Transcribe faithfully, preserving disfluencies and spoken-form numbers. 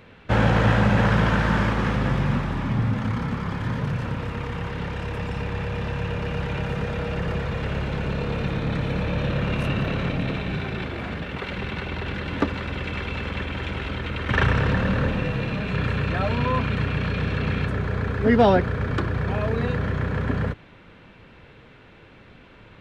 Leave Olek.